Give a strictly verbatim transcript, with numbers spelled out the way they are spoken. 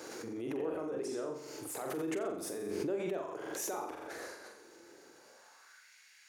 You need to yeah, work on this. You know, it's time for the drums. And no, you don't. Stop.